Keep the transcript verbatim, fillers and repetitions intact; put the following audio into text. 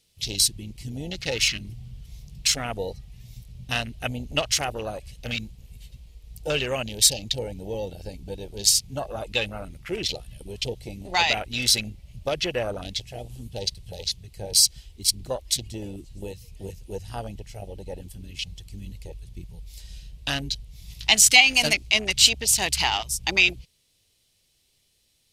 case have been communication, travel, and I mean not travel like I mean earlier on you were saying touring the world, I think, but it was not like going around on a cruise liner. We're talking right. about using budget airline to travel from place to place because it's got to do with, with, with having to travel to get information, to communicate with people. And and staying in and, the in the cheapest hotels. I mean,